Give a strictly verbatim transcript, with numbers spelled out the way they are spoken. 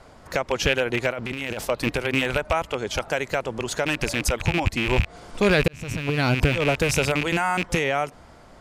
Capo celere dei carabinieri ha fatto intervenire il reparto che ci ha caricato bruscamente senza alcun motivo. Tu hai la testa sanguinante? Io ho la testa sanguinante, alt-